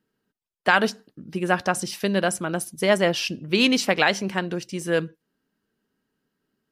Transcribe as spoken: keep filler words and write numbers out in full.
dadurch, wie gesagt, dass ich finde, dass man das sehr, sehr sch- wenig vergleichen kann durch diese